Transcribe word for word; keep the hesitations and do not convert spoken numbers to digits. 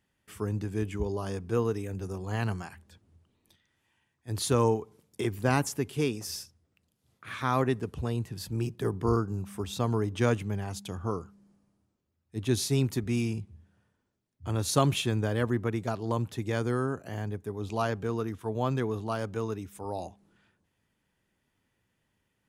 for individual liability under the Lanham Act. And so if that's the case, how did the plaintiffs meet their burden for summary judgment as to her? It just seemed to be an assumption that everybody got lumped together, and if there was liability for one, there was liability for all.